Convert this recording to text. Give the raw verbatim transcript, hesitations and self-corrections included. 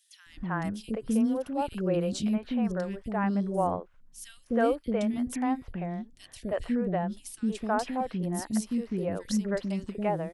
Time. The king was left waiting in a chamber with diamond walls, so thin and transparent that through them he saw Troutina and Soussio conversing together.